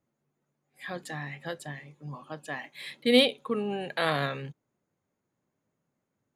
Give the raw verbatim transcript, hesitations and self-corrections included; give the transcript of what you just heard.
เข้าใจ ๆ คุณหมวกเข้าใจ ทีนี้คุณ อ่า